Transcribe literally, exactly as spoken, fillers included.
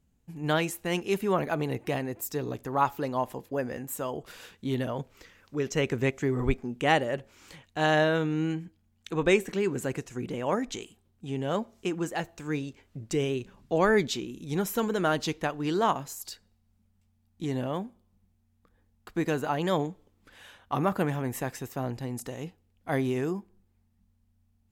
nice thing. If you want to, I mean, again, it's still like the raffling off of women. So, you know, we'll take a victory where we can get it. Um, but basically it was like a three day orgy, you know, it was a three day orgy. You know, some of the magic that we lost, you know, because I know I'm not going to be having sex this Valentine's Day. Are you?